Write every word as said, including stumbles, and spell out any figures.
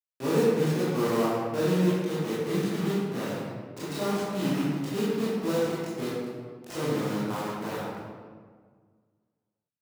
What if Mister Burlock suddenly took it into his head to tell Stevie to take his blessed stick somewhere on the ground?